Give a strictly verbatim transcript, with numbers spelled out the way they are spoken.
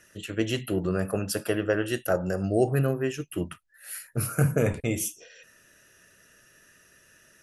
A gente vê de tudo, né? Como diz aquele velho ditado, né? Morro e não vejo tudo. É isso.